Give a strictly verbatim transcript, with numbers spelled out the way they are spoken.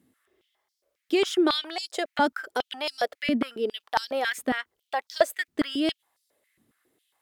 किश मामलें च पक्ख अपने मतभेदें गी निपटाने आस्तै तटस्थ त्रिये